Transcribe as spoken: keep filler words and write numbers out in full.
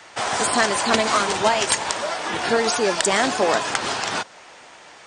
This time it's coming on white, courtesy of Danforth.